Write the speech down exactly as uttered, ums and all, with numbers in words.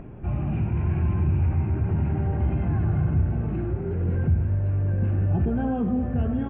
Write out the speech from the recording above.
Atenemos un camión